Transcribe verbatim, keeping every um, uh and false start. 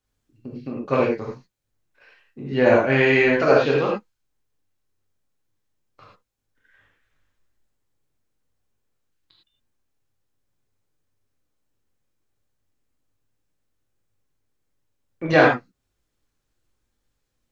Ujú, correcto. Ya, eh, atrás, ¿cierto? Ya,